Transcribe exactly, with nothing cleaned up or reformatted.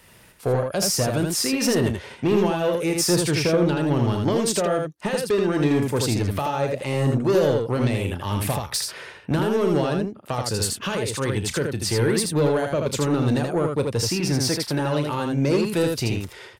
for a seventh season. Meanwhile, its sister show nine one one Lone Star has been renewed for season five and will remain on Fox. nine one one, Fox's highest-rated scripted series, will wrap up its run on the network with the season six finale on May fifteenth,